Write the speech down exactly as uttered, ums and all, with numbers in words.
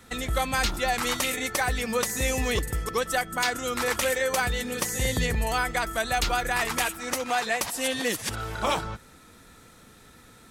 Any come and tell me lyrically mosin win. Go check my room, me very one in the ceiling. Mo hang out for the bar, I got the room all chilling. Oh.